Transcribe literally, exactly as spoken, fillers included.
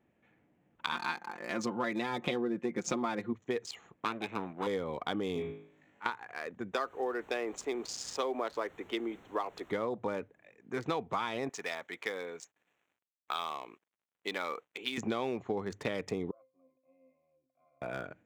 I, I, as of right now, I can't really think of somebody who fits under him well. I mean, I, I, the Dark Order thing seems so much like the gimme route to go, but there's no buy into that because, um, you know, he's known for his tag team. Uh,